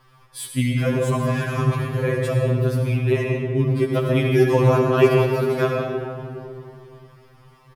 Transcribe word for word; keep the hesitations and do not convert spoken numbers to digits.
Speaker سفیران کے درجہ منتظمین نے ان کی تقریر کے دوران مائک بند کر دیا۔